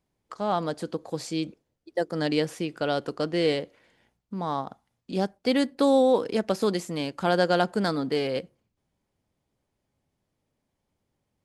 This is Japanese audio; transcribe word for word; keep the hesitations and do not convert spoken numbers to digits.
か、まあ、ちょっと腰痛くなりやすいからとかで、まあ、やってると、やっぱそうですね、体が楽なので、